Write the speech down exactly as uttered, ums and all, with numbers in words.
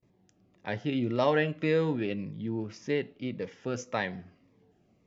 I heard you loud and clear when you said it the first time